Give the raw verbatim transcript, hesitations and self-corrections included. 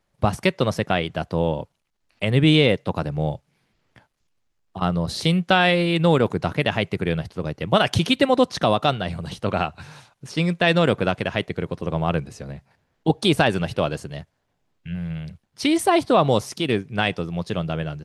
バスケットの世界だと エヌビーエー とかでもあの身体能力だけで入ってくるような人とかいて、まだ利き手もどっちか分かんないような人が身体能力だけで入ってくることとかもあるんですよね。大きいサイズの人はですね。うん、小さい人はもうスキルないともちろんダメなんで